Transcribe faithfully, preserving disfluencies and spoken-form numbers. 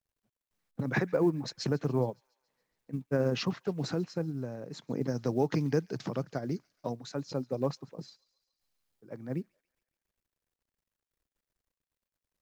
انا بحب قوي مسلسلات الرعب. انت شفت مسلسل آه، اسمه ايه ده، ذا ووكينج ديد؟ اتفرجت عليه؟ او مسلسل ذا لاست اوف اس الاجنبي؟